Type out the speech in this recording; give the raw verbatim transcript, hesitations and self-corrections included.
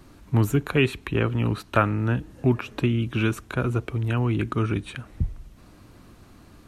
"Muzyka i śpiew nieustanny, uczty i igrzyska zapełniały jego życie."